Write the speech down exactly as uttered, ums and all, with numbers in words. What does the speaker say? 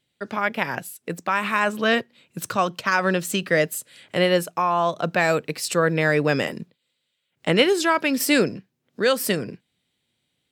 podcast. It's by Hazlitt. It's called Cavern of Secrets, and it is all about extraordinary women. And it is dropping soon, real soon.